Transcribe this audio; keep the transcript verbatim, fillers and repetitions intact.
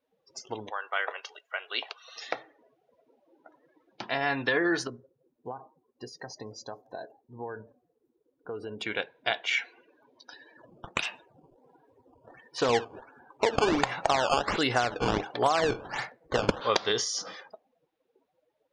It's a little more environmentally friendly. And there's the black, disgusting stuff that the board goes into to etch. So, hopefully, I'll actually have a live demo of this